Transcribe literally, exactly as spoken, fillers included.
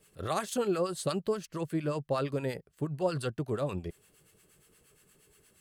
రాష్ట్రంలో సంతోష్ ట్రోఫీలో పాల్గొనే ఫుట్బాల్ జట్టు కూడా ఉంది.